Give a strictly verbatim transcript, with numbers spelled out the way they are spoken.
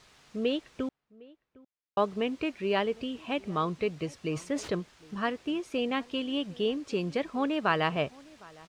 Make to augmented reality head mounted display system भारतीय सेना के लिए गेम चेंजर होने वाला है।